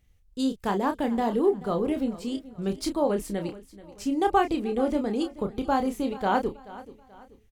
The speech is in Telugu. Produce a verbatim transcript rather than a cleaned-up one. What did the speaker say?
ఈ కళాఖండాలు గౌరవించి మెచ్చుకోవలసినవి, చిన్నపాటి వినోదమని కొట్టిపారేసేవి కాదు.